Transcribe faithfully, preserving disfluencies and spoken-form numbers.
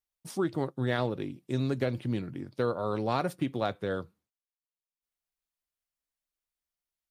frequent reality in the gun community. There are a lot of people out there